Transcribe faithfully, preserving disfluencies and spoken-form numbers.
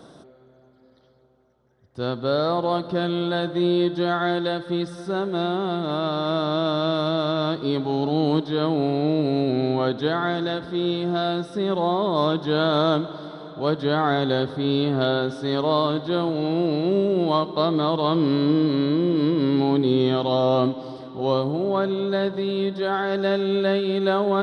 تبارك الذي جعل في السماء بروجا وجعل فيها سراجا وجعل فيها سراجا وقمرا منيرا وهو الذي جعل الليل